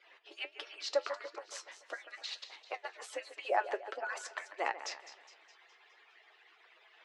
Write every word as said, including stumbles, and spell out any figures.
He engaged apartments furnished in the vicinity of the Glass Garnet.